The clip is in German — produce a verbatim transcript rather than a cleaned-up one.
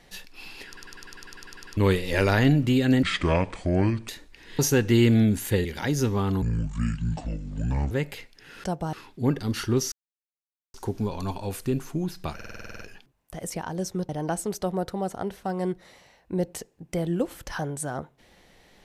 Neue Airline, die an den Start rollt. Außerdem fällt die Reisewarnung wegen Corona weg. Dabei. Und am Schluss gucken wir auch noch auf den Fußball. Da ist ja alles mit. Dann lass uns doch mal, Thomas, anfangen mit der Lufthansa.